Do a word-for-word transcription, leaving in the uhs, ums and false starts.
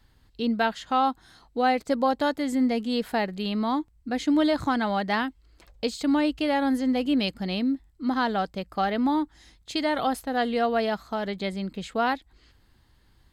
این بخش‌ها و ارتباطات زندگی فردی ما به شمول خانواده، اجتماعی که در آن زندگی می‌کنیم، محلات کار ما، چی در استرالیا و یا خارج از این کشور،